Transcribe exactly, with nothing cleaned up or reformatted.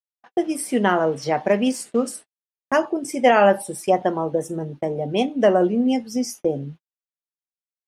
En cap addicional als ja previstos, cal considerar l'associat amb el desmantellament de la línia existent.